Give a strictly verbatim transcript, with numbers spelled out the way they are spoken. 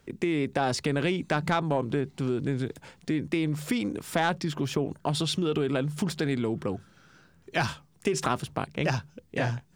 det, der er skænderi, der er kamp om det, du ved, det, det, det er en fin, fair diskussion, og så smider du et eller andet fuldstændig low blow. Ja. Det er et straffespark, ikke? Ja, ja.